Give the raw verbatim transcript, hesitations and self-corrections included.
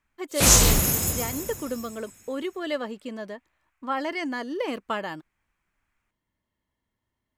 ചെലവ് രണ്ട് കുടുംബങ്ങളും ഒരുപോലെ വഹിക്കുന്നത് വളരെ നല്ല ഏർപ്പാടാണ്.